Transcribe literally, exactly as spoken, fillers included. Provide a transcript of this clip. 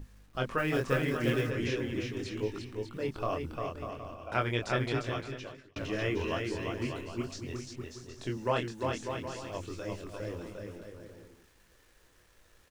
I pray that every reading this book may pardon me, having attempted like J or like weakness to write right after they have failed.